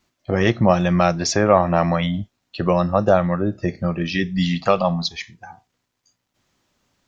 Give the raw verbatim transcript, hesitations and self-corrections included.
و یک معلم مدرسه راهنمایی که به آنها در مورد تکنولوژی دیجیتال آموزش می‌دهد.